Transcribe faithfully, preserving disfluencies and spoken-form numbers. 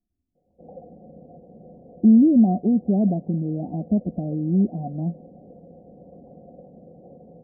iri na otu agbakwunyere atọ pụtara iri anọ.